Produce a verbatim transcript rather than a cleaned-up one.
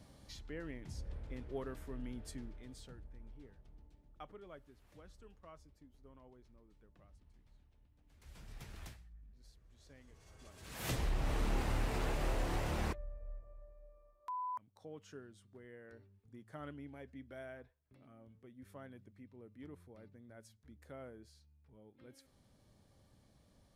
experience in order for me to insert thing here. I'll put it like this. Western prostitutes don't always know that they're prostitutes. Just, just saying it like um, cultures where the economy might be bad, um, but you find that the people are beautiful. I think that's because, well, let's